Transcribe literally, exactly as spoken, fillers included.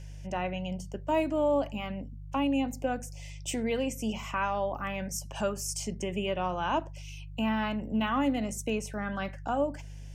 diving into the Bible and finance books to really see how I am supposed to divvy it all up. And now I'm in a space where I'm like, oh,